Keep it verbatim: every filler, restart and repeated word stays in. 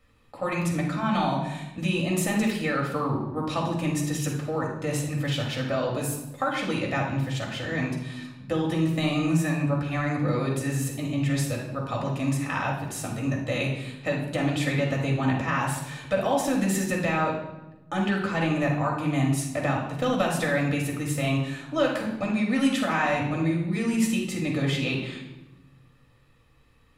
According to McConnell, the incentive here for Republicans to support this infrastructure bill was partially about infrastructure, and building things and repairing roads is an interest that Republicans have. It's something that they have demonstrated that they want to pass. But also this is about undercutting that argument about the filibuster and basically saying, look, when we really try, when we really seek to negotiate,